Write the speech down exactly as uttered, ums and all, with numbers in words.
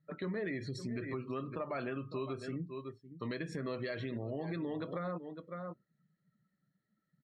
que eu mereço, assim, eu mereço, depois do ano trabalhando todo, assim, todo, assim, tô merecendo uma viagem longa e longa pra, longa pra...